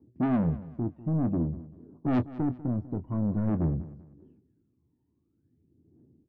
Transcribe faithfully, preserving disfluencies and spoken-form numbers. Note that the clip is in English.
fear, or timidity, or steadfast upon guidance.